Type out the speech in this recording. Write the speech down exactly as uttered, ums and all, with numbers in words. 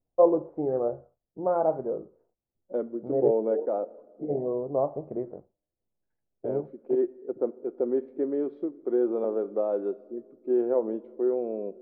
Solo de cinema. Maravilhoso. É muito bom, né, cara? Mereceu. Nossa, incrível. É, eu, fiquei, eu, tam- eu também fiquei meio surpresa, na verdade, assim, porque realmente foi um,